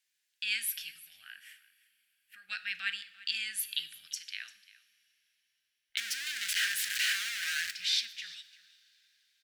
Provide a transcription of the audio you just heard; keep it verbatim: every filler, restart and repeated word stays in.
is capable of, for what my body is able to do. And doing this has the power to shift your